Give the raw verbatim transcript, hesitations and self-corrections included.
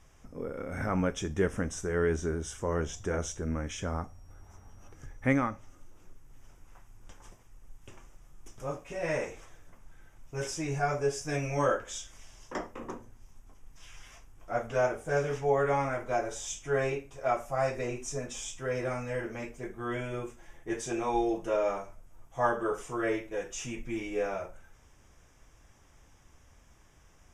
how much a difference there is as far as dust in my shop. Hang on. Okay, let's see how this thing works. I've got a feather board on. I've got a straight, uh, five eighths inch straight on there to make the groove. It's an old uh, Harbor Freight, uh, cheapy uh,